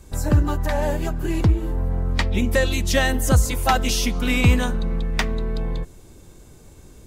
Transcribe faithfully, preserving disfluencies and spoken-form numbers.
Se materia prima, l'intelligenza si fa disciplina.